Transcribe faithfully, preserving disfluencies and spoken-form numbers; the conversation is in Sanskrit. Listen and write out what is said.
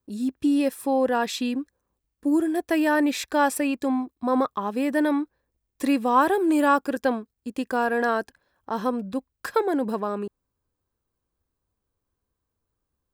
ई पी एफ् ओ राशिं पूर्णतया निष्कासयितुं मम आवेदनं त्रिवारं निराकृतम् इति कारणात् अहं दुःखम् अनुभवामि।